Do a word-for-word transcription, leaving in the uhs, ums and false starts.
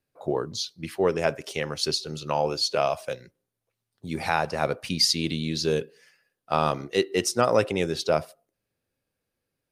cords before they had the camera systems and all this stuff. And you had to have a P C to use it. Um, it it's not like any of this stuff